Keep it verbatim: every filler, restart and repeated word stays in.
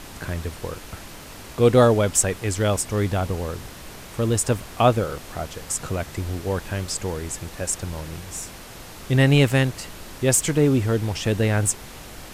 kind of work. Go to our website, israel story dot org, for a list of other projects collecting wartime stories and testimonies. In any event, yesterday we heard Moshe Dayan's